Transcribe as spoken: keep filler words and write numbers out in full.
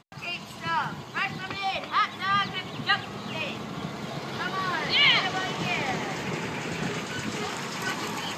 Eight stop. Right from in. Hot dog and jump stick. Come on. Yeah. Everybody here.